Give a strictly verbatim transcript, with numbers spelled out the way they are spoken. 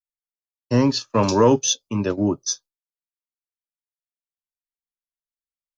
Hangs from ropes in the woods.